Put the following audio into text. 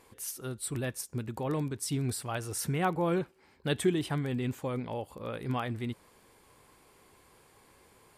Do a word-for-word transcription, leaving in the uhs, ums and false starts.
Jetzt, äh, zuletzt mit Gollum bzw. Smeagol. Natürlich haben wir in den Folgen auch äh, immer ein wenig